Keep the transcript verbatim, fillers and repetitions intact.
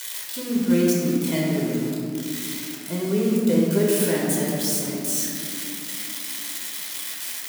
He embraced me tenderly, and we've been good friends ever since.